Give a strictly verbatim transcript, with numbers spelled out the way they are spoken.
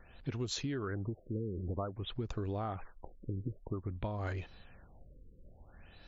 It was here in this lane that I was with her last and kissed her good-bye.